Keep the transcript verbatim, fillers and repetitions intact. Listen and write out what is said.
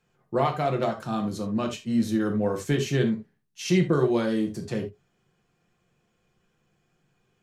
rock auto dot com is a much easier, more efficient, cheaper way to take